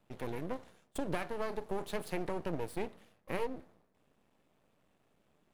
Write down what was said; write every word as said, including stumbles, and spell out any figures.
calendar. So that is why the courts have sent out a message, and